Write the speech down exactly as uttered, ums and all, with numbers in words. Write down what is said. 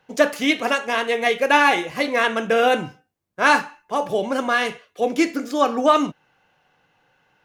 จะทีทพนักงานยังไงก็ได้ให้งานมันเดินนะเพราะผมทำไมผมคิดถึงส่วนรวม